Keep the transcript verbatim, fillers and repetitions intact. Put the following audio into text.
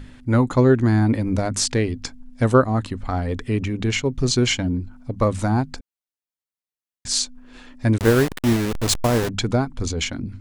No colored man in that state ever occupied a judicial position above that, and very few aspired to that position.